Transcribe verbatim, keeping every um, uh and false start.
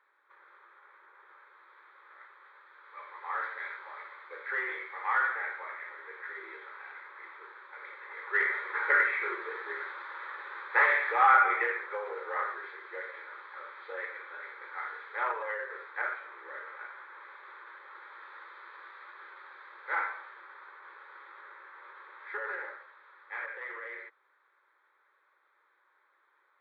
Well, from our standpoint, the treaty, from our standpoint, anyway, the treaty is a masterpiece. I mean, the agreement, the very sure the agreement. Thank God we didn't go with Roger's suggestion of, of saying and sending to Congress. Mel Laird was absolutely right on that. Yeah. Sure they are. And if they raise